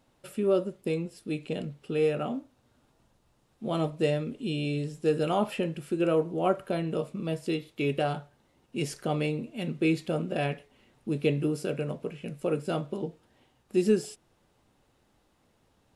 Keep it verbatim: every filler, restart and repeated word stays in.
A few other things we can play around. One of them is there's an option to figure out what kind of message data is coming, and based on that we can do certain operation. For example, this is